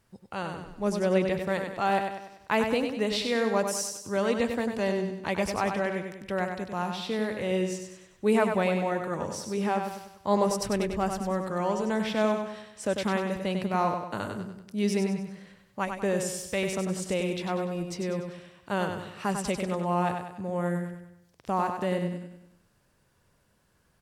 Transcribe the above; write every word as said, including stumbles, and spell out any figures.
um, was really different. But I think this year what's really different than, I guess, what I direct, directed last year is we have way more girls. We have almost twenty plus more girls in our show. So trying to think about um, using like the space on the stage how we need to um, has taken a lot more thought than